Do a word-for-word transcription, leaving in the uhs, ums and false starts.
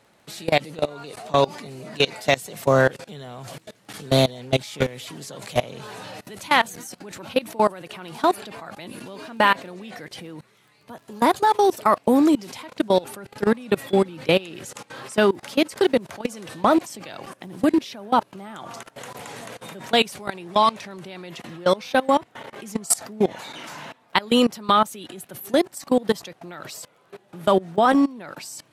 She had to go get poked and get tested for, you know, lead and make sure she was okay. The tests, which were paid for by the county health department, will come back in a week or two. But lead levels are only detectable for thirty to forty days. So kids could have been poisoned months ago, and it wouldn't show up now. The place where any long-term damage will show up is in school. Eileen Tomasi is the Flint School District nurse. The one nurse